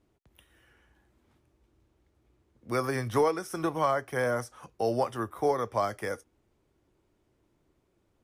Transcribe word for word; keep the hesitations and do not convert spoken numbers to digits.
Whether you enjoy listening to podcasts or want to record a podcast,